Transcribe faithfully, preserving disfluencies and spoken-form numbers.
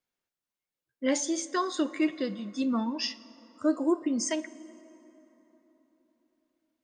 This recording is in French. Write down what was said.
L'assistance au culte du dimanche regroupe une cinquantaine